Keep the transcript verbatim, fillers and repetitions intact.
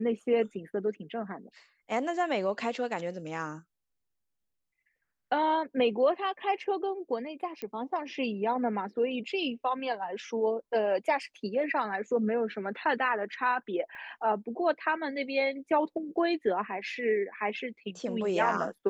那些景色都挺震撼的。哎，那在美国开车感觉怎么样啊？呃，美国它开车跟国内驾驶方向是一样的嘛，所以这一方面来说，呃，驾驶体验上来说没有什么太大的差别。呃，不过他们那边交通规则还是还是挺不一样的，挺不一样。